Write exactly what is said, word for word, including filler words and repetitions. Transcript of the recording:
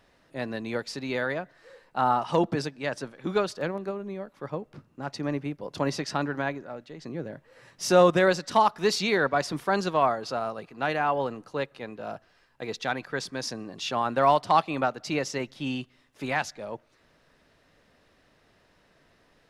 in the New York City area. Uh, Hope is a, yeah, it's a, who goes, to, anyone go to New York for Hope? Not too many people. twenty-six hundred magazine, oh, Jason, you're there. So there is a talk this year by some friends of ours, uh, like Night Owl and Click and uh, I guess Johnny Christmas and, and Sean. They're all talking about the T S A key fiasco.